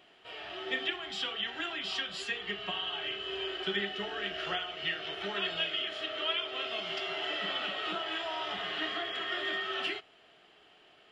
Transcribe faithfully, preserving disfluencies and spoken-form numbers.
In doing so, you really should say goodbye to the adoring crowd here before you leave. You should go out with them.